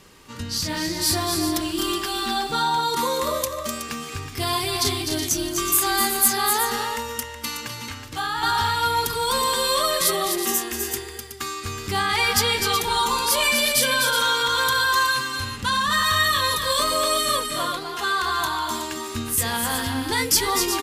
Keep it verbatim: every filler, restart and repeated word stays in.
山上一个宝谷，盖着金灿灿，宝谷中子盖着个红军车，宝谷棒棒咱们穷